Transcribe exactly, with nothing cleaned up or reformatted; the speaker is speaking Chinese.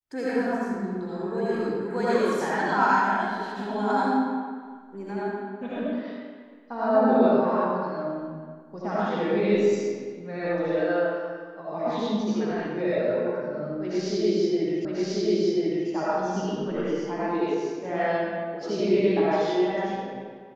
对，抗自己运动。如果有如果有钱的话，可能是冲浪。你呢？啊，那我的话，可能我想学个乐器，因为我觉得，呃，我还是挺喜欢音乐的，我可能会试一试，就是小提琴或者其他的乐器。虽然我是一个乐理老师，但是